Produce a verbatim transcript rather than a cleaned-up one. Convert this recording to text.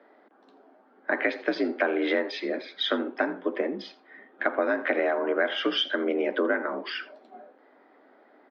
Aquestes intel·ligències són tan potents que poden crear universos en miniatura nous.